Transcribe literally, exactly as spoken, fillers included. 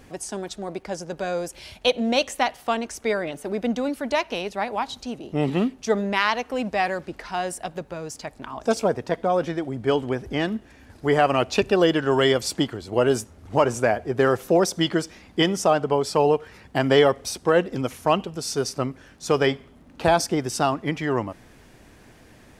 It's so much more because of the bows. It makes that fun experience that we've been doing for decades, right? Watching T V. Mm-hmm. Dramatically better because of the Bose technology. That's right. The technology that we build within, we have an articulated array of speakers. What is, what is that? There are four speakers inside the Bose Solo, and they are spread in the front of the system, so they cascade the sound into your room.